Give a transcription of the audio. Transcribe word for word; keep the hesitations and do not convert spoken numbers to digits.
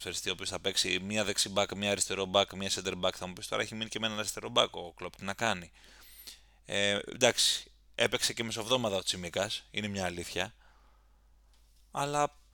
Ξέρεις τι, ο οποίος θα παίξει μία δεξί μπακ, μία αριστερό μπακ, μία center back. Θα μου πεις τώρα έχει μείνει και με έναν αριστερό μπακ ο Κλοπ, τι να κάνει. Ε, εντάξει, έπαιξε και μεσοβδόμαδα ο Τσιμίκας, είναι μια αλήθεια. Αλλά